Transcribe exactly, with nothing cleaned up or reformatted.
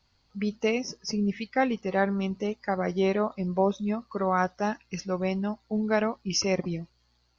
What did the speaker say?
Vitez significa literalmente "caballero" en bosnio, croata, esloveno, húngaro y serbio.